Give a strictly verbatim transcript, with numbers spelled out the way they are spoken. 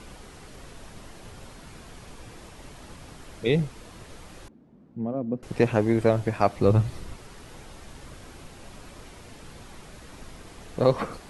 ايه؟ مرة بس يا حبيبي تعمل في حفلة ده. أهو.